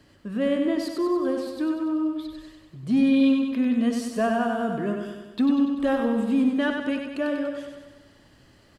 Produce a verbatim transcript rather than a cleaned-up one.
Venescu restus, dinc inestable, tutta rovina peccaio,